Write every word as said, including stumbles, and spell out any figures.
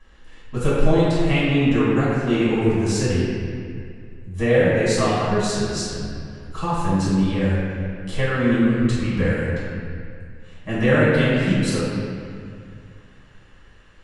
with a point hanging directly over the city. There they saw hearses, coffins in the air, carrying to be buried. And there again heaps of